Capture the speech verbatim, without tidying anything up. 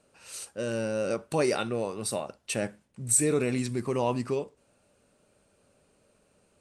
Eh, poi hanno, non so, c'è zero realismo economico.